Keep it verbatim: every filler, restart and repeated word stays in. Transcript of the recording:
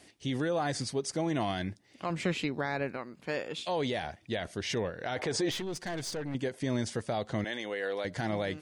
He realizes what's going on. I'm sure she ratted on Fish. Oh, yeah. Yeah, for sure. Because uh, she was kind of starting to get feelings for Falcone anyway, or like kind of mm-hmm. like